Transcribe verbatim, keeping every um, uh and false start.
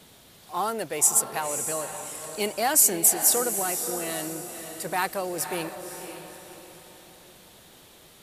on the basis of palatability. In essence, it's sort of like when tobacco was being